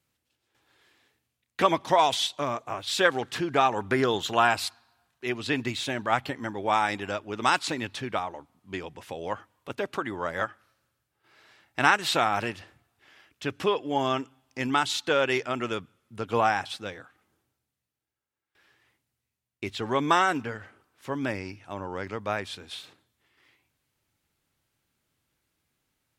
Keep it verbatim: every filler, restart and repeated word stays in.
Come across uh, uh, several two dollar bills last, it was in December. I can't remember why I ended up with them. I'd seen a two dollar bill before, but they're pretty rare. And I decided to put one in my study under the, the glass there. It's a reminder for me on a regular basis.